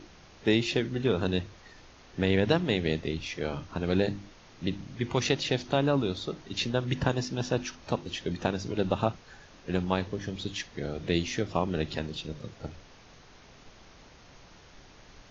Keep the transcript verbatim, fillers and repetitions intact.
değişebiliyor. Hani meyveden meyveye değişiyor. Hani böyle bir, bir poşet şeftali alıyorsun. İçinden bir tanesi mesela çok tatlı çıkıyor. Bir tanesi böyle daha böyle mayhoşumsu çıkıyor. Değişiyor falan böyle kendi içine tatlı.